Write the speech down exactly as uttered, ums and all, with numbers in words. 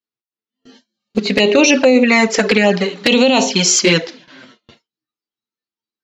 У тебя тоже появляются гряды? Первый раз есть свет.